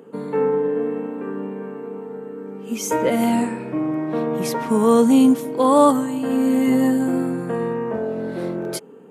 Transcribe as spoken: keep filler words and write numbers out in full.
He's there, he's pulling for you.